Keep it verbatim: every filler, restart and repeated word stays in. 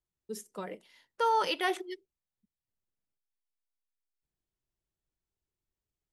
Use করে। তো এটা আসলে